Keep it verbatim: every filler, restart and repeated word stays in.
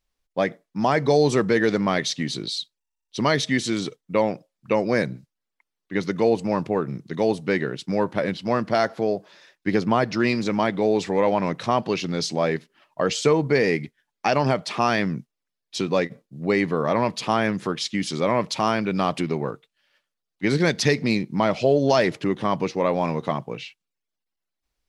like my goals are bigger than my excuses. So my excuses don't, don't win because the goal is more important. The goal is bigger. It's more, it's more impactful because my dreams and my goals for what I want to accomplish in this life are so big. I don't have time to like waver. I don't have time for excuses. I don't have time to not do the work because it's going to take me my whole life to accomplish what I want to accomplish.